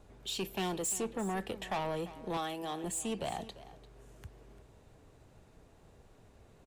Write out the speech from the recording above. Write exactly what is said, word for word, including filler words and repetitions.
She found a supermarket trolley lying on the seabed.